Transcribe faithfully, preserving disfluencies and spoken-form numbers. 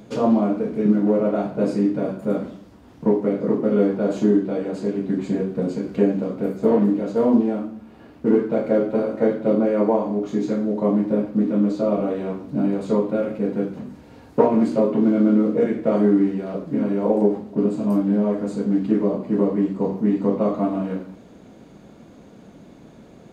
sama, että emme voida lähteä siitä, että rupeaa rupe löytää syytä ja selityksiä että se kentältä, että se on mikä se on ja yrittää käyttää, käyttää meidän vahvuuksia sen mukaan, mitä, mitä me saadaan ja, ja, ja se on tärkeää, että valmistautuminen on mennyt erittäin hyvin ja, ja, ja ollut, kuten sanoin, niin aikaisemmin kiva, kiva viikko, viikko takana. Ja